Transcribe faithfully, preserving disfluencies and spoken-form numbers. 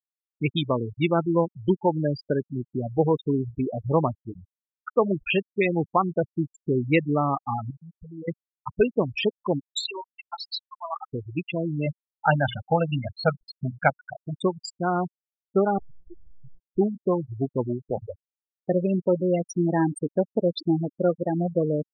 Nechýbali divadlo, duchovné stretnutia, bohoslúžby a zhromaždenia. K tomu všetkému fantastické jedlá a nápoje a pri tom všetkom silne asistovala ako zvyčajne aj naša kolegyňa v Srbsku Katka Pucovská, ktorá túto zvukovú pohľad. V prvom podujatí v rámci tohtoročného programu bolo